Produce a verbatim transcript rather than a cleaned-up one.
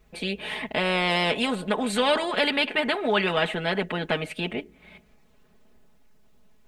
É, e o, o Zoro, ele meio que perdeu um olho, eu acho, né? Depois do time skip.